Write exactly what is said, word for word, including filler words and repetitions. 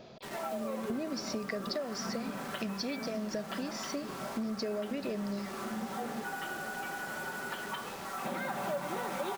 Inyoni n'ibisiga byose ibyigenza ku isi ni jye wabiremye.